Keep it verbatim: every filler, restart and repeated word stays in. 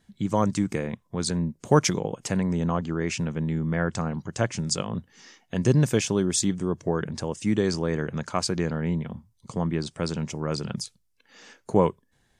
Ivan Duque was in Portugal attending the inauguration of a new maritime protection zone and didn't officially receive the report until a few days later in the Casa de Nariño, Colombia's presidential residence. Quote,